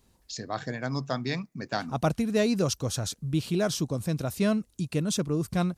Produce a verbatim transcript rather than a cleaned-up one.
se va generando también metano. A partir de ahí, dos cosas: vigilar su concentración y que no se produzcan